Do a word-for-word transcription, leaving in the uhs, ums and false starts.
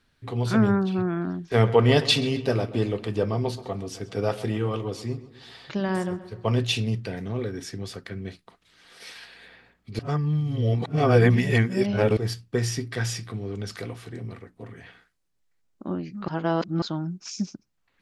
¿Cómo se me, enchi- Ujú, se me ponía chinita la piel, lo que llamamos cuando se te da frío o algo así? Se, claro. se pone chinita, ¿no? Le decimos acá en México. Vamos, a ver, en mi- en mi- la Ve, especie casi como de un escalofrío me recorría. uy, cara, no son.